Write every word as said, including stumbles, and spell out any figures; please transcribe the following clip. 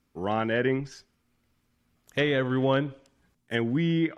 Ron Eddings. Hey, everyone. And we